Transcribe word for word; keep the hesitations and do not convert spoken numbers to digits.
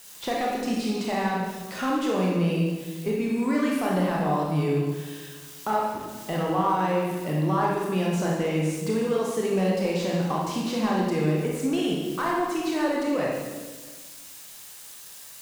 Check out the teaching tab, come join me. It'd be really fun to have all of you up and alive and live with me on Sundays, doing a little sitting meditation. I'll teach you how to do it. It's me. I will teach you how to do it.